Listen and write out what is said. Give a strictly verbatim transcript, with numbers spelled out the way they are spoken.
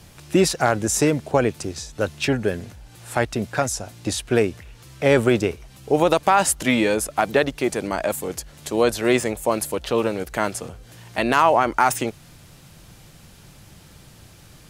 These are the same qualities that children fighting cancer display every day. Over the past three years, I've dedicated my effort towards raising funds for children with cancer. And now I'm asking